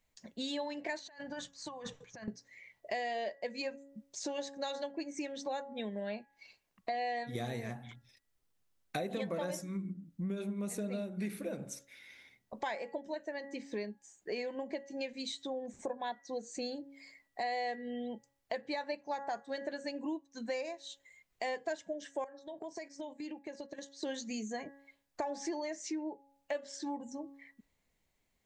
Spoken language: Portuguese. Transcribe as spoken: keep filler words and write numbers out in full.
e iam encaixando as pessoas, portanto, uh, havia pessoas que nós não conhecíamos de lado nenhum, não é? Um, yeah, yeah. Ah, então, então parece-me mesmo uma cena assim, diferente. Opa, é completamente diferente. Eu nunca tinha visto um formato assim. Um, a piada é que lá está, tu entras em grupo de dez, uh, estás com os fones, não consegues ouvir o que as outras pessoas dizem, está um silêncio absurdo.